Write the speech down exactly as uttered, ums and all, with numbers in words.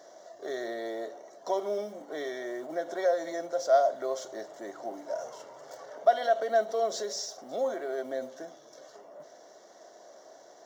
eh, con un, eh, una entrega de viviendas a los este, jubilados. Vale la pena entonces, muy brevemente,